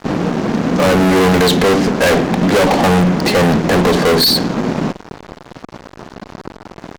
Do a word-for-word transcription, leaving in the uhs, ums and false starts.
and you will meet us both at Gyeokhang Tian Temple first.